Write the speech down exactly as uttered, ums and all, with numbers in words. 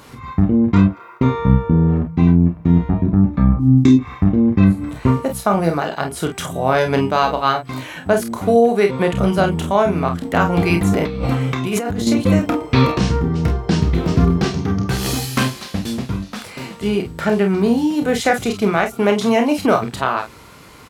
Jetzt fangen wir mal an zu träumen, Barbara. Was Covid mit unseren Träumen macht, darum geht's in dieser Geschichte. Die Pandemie beschäftigt die meisten Menschen ja nicht nur am Tag.